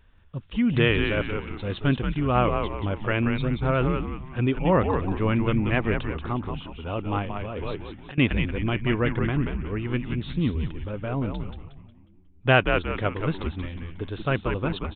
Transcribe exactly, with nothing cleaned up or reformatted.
A few days afterwards, I spent a few hours with my friends in Paralis, and the Oracle enjoined them never to accomplish without my advice anything that might be recommended or even insinuated by Valentine. That was the Kabbalistic name, the disciple of Esquus.